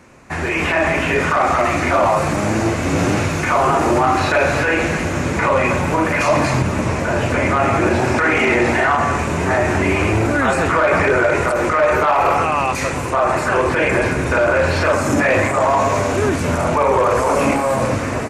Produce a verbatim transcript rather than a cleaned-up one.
The championship front running car, car number one seventy, Colin Woodcock, has been running with us for three years now, and the most great, uh, the great love of Cortina, uh, that's a self-prepared car, uh, well worth watching.